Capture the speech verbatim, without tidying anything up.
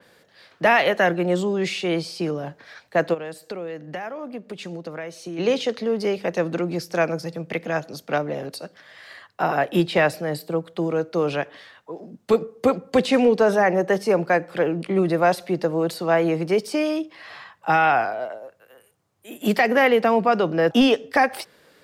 Да, это организующая сила, которая строит дороги, почему-то в России лечит людей, хотя в других странах с этим прекрасно справляются. И частные структуры тоже почему-то заняты тем, как люди воспитывают своих детей и так далее и тому подобное. И как